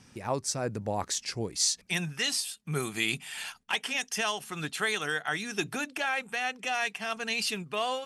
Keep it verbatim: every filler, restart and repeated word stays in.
the outside-the-box choice. In this movie, I can't tell from the trailer, are you the good guy, bad guy, combination both?